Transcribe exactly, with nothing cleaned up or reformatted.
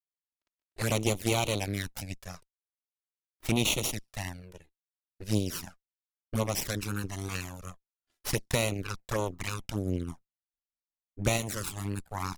È ora di avviare la mia attività. Finisce settembre, Visa, nuova stagione dell'euro, settembre, ottobre, autunno, Benza su emme quattro.